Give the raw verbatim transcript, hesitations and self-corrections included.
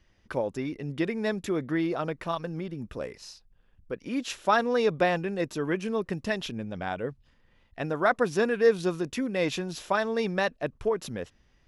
difficulty in getting them to agree on a common meeting place, but each finally abandoned its original contention in the matter, and the representatives of the two nations finally met at Portsmouth